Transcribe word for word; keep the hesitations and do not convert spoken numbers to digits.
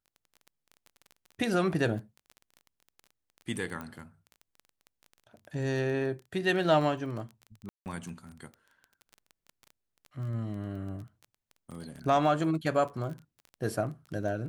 Pizza mı pide mi? Pide kanka. Ee, pide mi lahmacun mu? Lahmacun kanka. Hmm. Öyle yani. Lahmacun mu kebap mı desem ne derdin?